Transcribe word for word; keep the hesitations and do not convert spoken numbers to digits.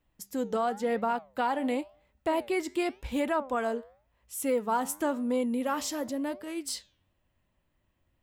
वस्तु दऽ जयबाक कारणे पैकेजकेँ फेरय पड़ल से वास्तवमे निराशाजनक अछि।